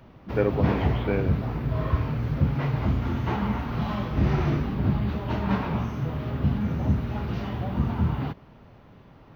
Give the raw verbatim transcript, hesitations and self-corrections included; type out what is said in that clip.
Pero cuando sucede,